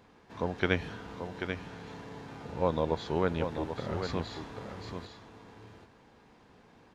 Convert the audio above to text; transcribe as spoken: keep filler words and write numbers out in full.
¿Cómo querés? ¿Cómo querés? Oh, no lo sube ni a putazos.